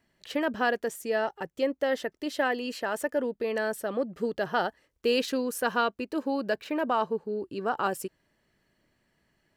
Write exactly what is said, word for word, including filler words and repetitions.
दक्षिणभारतस्य अत्यन्तशक्तिशाली शासकरूपेण समुद्भूतः, तेषु सः पितुः दक्षिणबाहुः इव आसीत्।